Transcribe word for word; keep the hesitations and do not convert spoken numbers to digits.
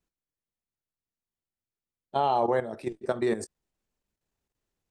Ah, bueno, aquí también.